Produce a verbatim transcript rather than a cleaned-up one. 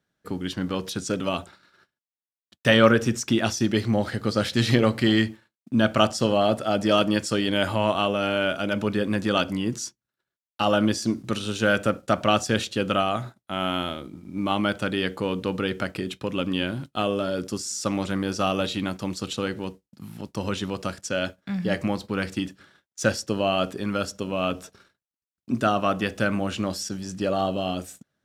jako když mi bylo třicet dva. Teoreticky asi bych mohl jako za čtyři roky nepracovat a dělat něco jiného, ale nebo dě, nedělat nic. Ale myslím, protože ta, ta práce je štědrá, a máme tady jako dobrý package podle mě, ale to samozřejmě záleží na tom, co člověk od, od toho života chce, mm-hmm. jak moc bude chtít cestovat, investovat, dávat dětem možnost vzdělávat.